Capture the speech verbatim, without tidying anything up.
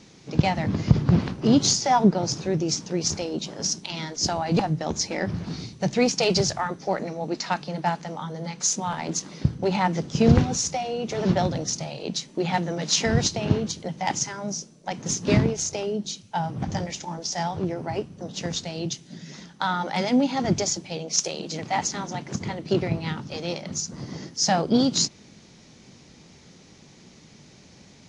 together. Each cell goes through these three stages, and so I do have builds here. The three stages are important, and we'll be talking about them on the next slides. We have the cumulus stage, or the building stage. We have the mature stage, and if that sounds like the scariest stage of a thunderstorm cell, you're right, the mature stage. Um, and then we have the dissipating stage, and if that sounds like it's kind of petering out, it is. So each